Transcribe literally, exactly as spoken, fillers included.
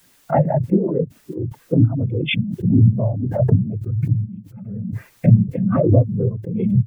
I, I feel it's, it's an obligation to be involved with helping make those communities better. And, and, and I love real estate agents.